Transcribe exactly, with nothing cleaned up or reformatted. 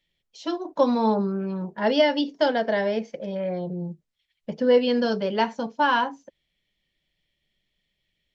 Yo como mm, había visto la otra vez, em, estuve viendo The Last of Us,